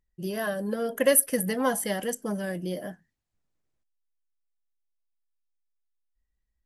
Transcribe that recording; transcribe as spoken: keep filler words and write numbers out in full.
Responsabilidad, ¿no crees que es demasiada responsabilidad?